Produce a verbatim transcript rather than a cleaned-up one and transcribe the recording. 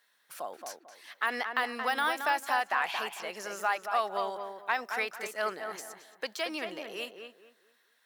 fault. And, and and when I first heard that, I hated it because I was like, oh, well, I haven't created this illness. But genuinely,